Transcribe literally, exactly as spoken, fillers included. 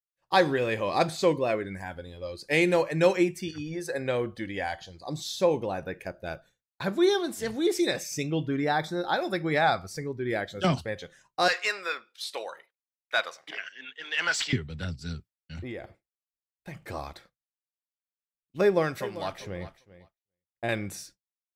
I really hope. I'm so glad we didn't have any of those. Ain't no, no A T Es and no duty actions. I'm so glad they kept that. Have we haven't have we seen a single duty action? I don't think we have a single duty action no. expansion. Uh, in the story, that doesn't count. Yeah, in, in the M S Q, but that's it. Yeah. yeah. Thank God. They learned from, they learned Lakshmi, from Lakshmi, and